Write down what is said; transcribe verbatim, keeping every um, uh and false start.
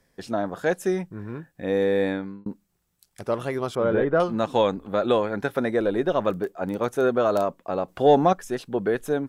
שניים וחצי. אתה הולך להגיד משהו על הלידר? נכון, לא, אני תכף אני אגיע ללידר, אבל אני רוצה לדבר על הפרו מקס, יש בו בעצם